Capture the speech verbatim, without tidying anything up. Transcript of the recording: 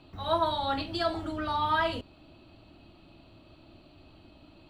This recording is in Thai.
โอ้โหนิดเดียวมึงดูรอย